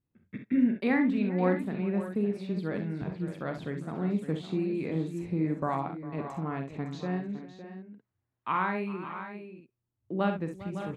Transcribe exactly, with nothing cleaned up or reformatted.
Erin Jean Ward sent me this piece. She's written a piece for us recently, so she is who brought it to my attention. I love this piece for